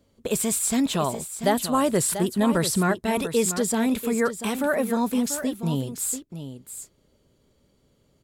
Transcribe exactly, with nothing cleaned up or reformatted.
is essential. Is essential. That's why the Sleep That's Number Smart Sleep Bed Number is designed for your ever-evolving sleep, sleep needs.